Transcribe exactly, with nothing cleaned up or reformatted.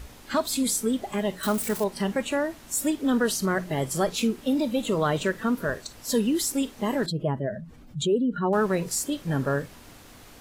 Helps you sleep at a comfortable temperature? Sleep Number smart beds let you individualize your comfort, so you sleep better together. J D Power ranks Sleep Number